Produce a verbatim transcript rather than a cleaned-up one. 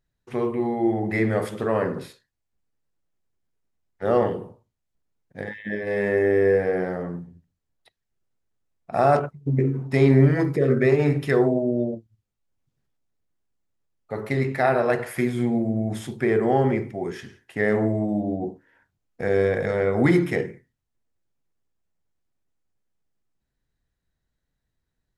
Todo Game of Thrones. Não? É... Ah, tem um também que é o com aquele cara lá que fez o Super-Homem, poxa, que é o é, é, Wicked.